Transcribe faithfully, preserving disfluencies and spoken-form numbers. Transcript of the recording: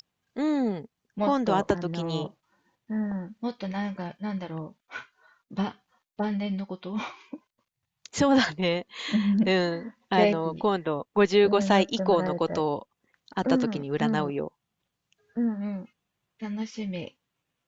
うん。今度会っもっと、た時に、あの、うん、もっとなんか、なんだろう、ば、晩年のことを そうだね。うん。あの、ぜひ今度、55歳以占っても降のらいたい。ことを会った時うん、にうん、占うよ。うん、うん。楽しみ。